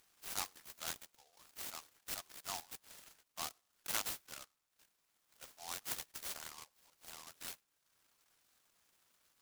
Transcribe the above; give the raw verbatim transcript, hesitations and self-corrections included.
something valuable and something coming on. But just uh, the mindset now, you know, it's